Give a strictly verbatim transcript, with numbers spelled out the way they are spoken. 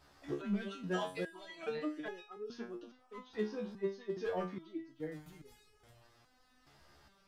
But that, but, I'm listening. What the? It's it's a, it's it's an R P G. It's a J R P G.